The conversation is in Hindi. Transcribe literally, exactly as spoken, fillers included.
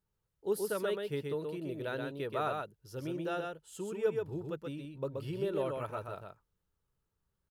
उस समय खेतों की निगरानी के बाद, ज़मींदार सूर्य भूपति बग्घी में लौट रहा था।